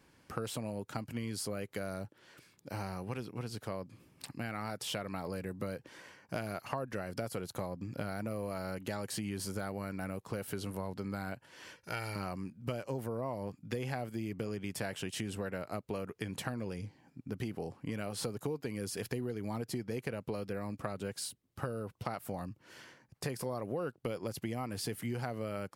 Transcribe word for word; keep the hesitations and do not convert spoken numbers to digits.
personal companies like uh, uh, what is what is it called? Man, I'll have to shout them out later, but uh, hard drive, that's what it's called. Uh, I know uh, Galaxy uses that one. I know Cliff is involved in that. Um, but overall, they have the ability to actually choose where to upload internally the people, you know. So the cool thing is if they really wanted to, they could upload their own projects per platform. It takes a lot of work, but let's be honest, if you have a